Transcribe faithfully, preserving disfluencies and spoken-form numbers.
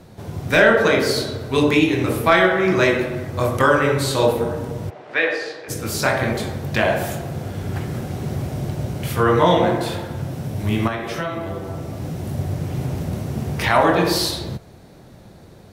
Their place will be in the fiery lake of burning sulfur. This is the second death. For a moment, we might tremble. Cowardice